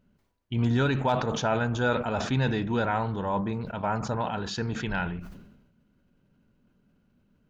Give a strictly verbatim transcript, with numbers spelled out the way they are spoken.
I migliori quattro challenger alla fine dei due round robin avanzano alle semifinali.